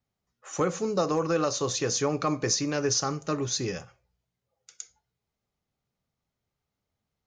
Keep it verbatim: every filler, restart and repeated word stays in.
Fue fundador de la Asociación Campesina de Santa Lucía.